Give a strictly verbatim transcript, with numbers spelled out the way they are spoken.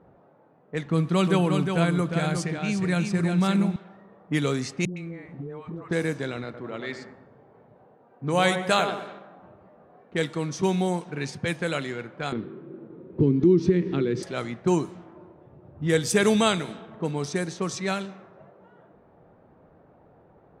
El control de voluntad es lo que hace libre al ser humano y lo distingue de otros seres de la naturaleza. No hay tal que el consumo respete la libertad, conduce a la esclavitud. Y el ser humano, como ser social,